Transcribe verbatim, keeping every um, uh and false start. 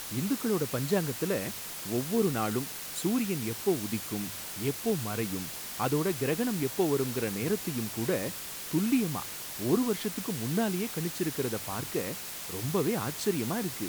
இந்துக்களோட பஞ்சாங்கத்துல ஒவ்வொரு நாளும் சூரியன் எப்போ உதிக்கும், எப்போ மறையும், அதோட கிரகணம் எப்போ வருங்கிற நேரத்தையும் கூட துல்லியமா ஒரு வருஷத்துக்கு முன்னாலேயே கணிச்சிருக்கிறத பார்க்க ரொம்பவே ஆச்சரியமா இருக்கு.